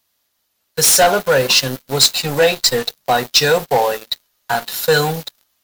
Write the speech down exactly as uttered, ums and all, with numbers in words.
The celebration was curated by Joe Boyd and filmed